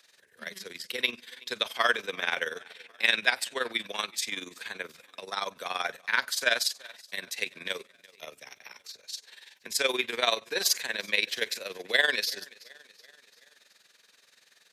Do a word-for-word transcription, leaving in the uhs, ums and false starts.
right? So he's getting to the heart of the matter, and that's where we want to kind of allow God access and take note of that access. And so we developed this kind of matrix of awareness.